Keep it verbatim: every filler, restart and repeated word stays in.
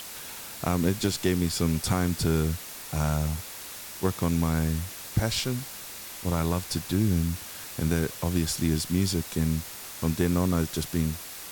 Um, it just gave me some time to uh, work on my passion, what I love to do, and, and that obviously is music. And from then on, I've just been